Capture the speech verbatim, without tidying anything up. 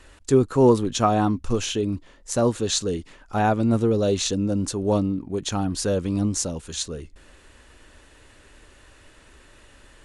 to a cause which I am pushing selfishly, I have another relation than to one which I am serving unselfishly.